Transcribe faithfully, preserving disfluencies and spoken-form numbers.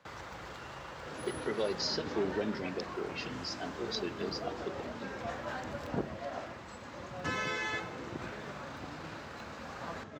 It provides several rendering operations and also does alpha binding.